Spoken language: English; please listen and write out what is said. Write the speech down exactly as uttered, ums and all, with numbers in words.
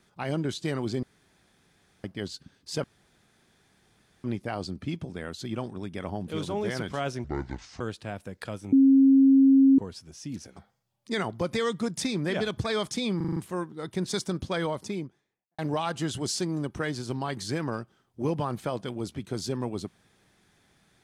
I understand it was in, like there's seventy thousand people there, so you don't really get a home field advantage. It was only advantage. surprising by the first half that Cousins the course of the season. You know, but they're a good team. They've yeah. been a playoff team for a consistent playoff team. And Rodgers was singing the praises of Mike Zimmer. Wilbon felt it was because Zimmer was a